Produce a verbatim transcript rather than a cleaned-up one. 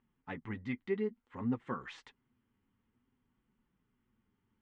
I predicted it from the first.